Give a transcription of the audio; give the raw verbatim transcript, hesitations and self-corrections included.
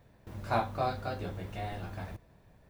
ครับก็ก็เดี๋ยวไปแก้แล้วกัน